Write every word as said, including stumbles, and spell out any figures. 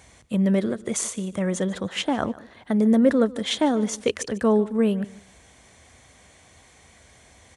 In the middle of this sea there is a little shell, and in the middle of the shell is fixed a gold ring.